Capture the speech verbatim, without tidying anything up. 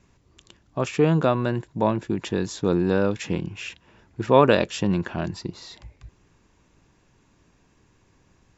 Australian government Bond futures were little changed with all the action in currencies